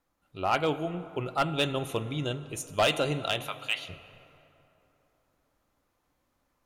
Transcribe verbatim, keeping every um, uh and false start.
Lagerung und Anwendung von Minen ist weiterhin ein Verbrechen.